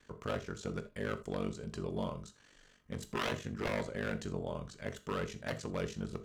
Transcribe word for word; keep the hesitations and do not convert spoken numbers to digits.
or pressure so that air flows into the lungs. Inspiration draws air into the lungs. Expiration, exhalation is the